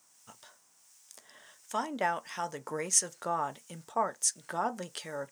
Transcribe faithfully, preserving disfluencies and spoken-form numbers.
Find out how the grace of God imparts godly character